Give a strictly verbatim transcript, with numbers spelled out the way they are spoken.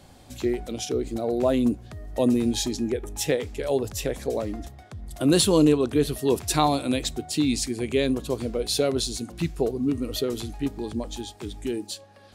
okay, and Australia can align on the indices and get the tech, get all the tech aligned. And this will enable a greater flow of talent and expertise, because again, we're talking about services and people, the movement of services and people as much as, as goods.